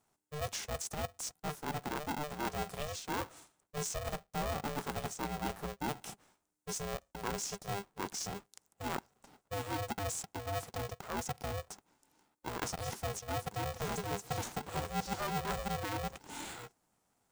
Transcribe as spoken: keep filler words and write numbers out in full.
Mitschnitt auf einer Programme über die Griechen, die sind mit dem Anverweisen in Republik, ist ein Hausitler gewachsen. Ja, wir haben das immer verdient Hause gehabt. Also ich fand es immer verdient, dass wir das verdient haben.